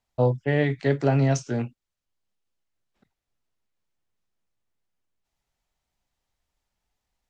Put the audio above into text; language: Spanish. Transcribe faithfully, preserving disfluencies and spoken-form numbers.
¿O qué, qué planeaste?